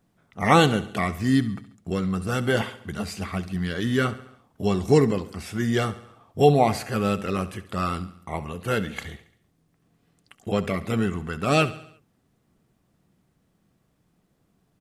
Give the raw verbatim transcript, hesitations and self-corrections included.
عانى التعذيب والمذابح بالأسلحة الكيميائية والغربة القسرية ومعسكرات الاعتقال عبر تاريخه. وتعتبر بيدار